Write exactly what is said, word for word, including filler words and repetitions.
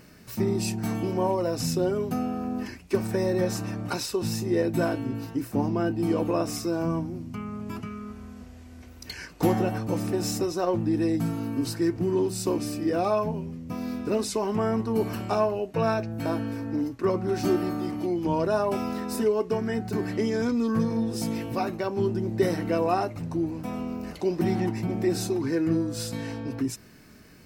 Fiz uma oração que oferece à sociedade em forma de oblação contra ofensas ao direito nos que burlou social, transformando a oblata um impróprio jurídico moral, seu odômetro em ano-luz, vagamundo intergaláctico, com brilho intenso reluz, um pensamento